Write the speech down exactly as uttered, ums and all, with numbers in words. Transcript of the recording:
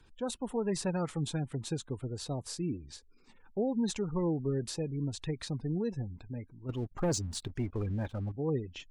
just before they set out from San Francisco for the South Seas, old Mister Hurlbird said he must take something with him to make little presents to people he met on the voyage.